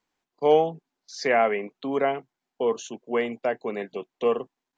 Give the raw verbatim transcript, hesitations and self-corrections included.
Jo se aventura por su cuenta con el Doctor